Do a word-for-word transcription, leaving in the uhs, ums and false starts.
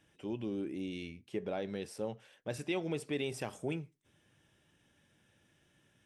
tudo e quebrar a imersão. Mas você tem alguma experiência ruim?